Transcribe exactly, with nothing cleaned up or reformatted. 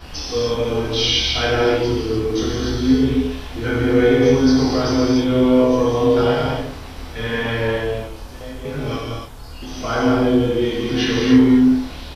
which I don't need to introduce you. You have been waiting for this compressor video for a long time, and uh, finally